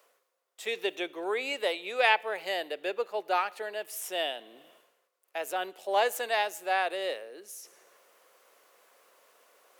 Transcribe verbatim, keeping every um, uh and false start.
To the degree that you apprehend a biblical doctrine of sin, as unpleasant as that is,